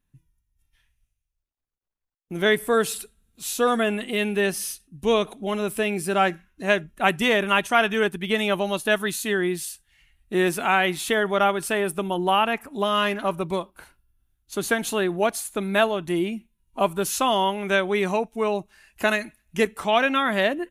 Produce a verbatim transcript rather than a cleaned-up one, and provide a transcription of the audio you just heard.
In the very first sermon in this book, one of the things that I had I did, and I try to do it at the beginning of almost every series, is I shared what I would say is the melodic line of the book. So essentially, what's the melody of the song that we hope will kind of get caught in our head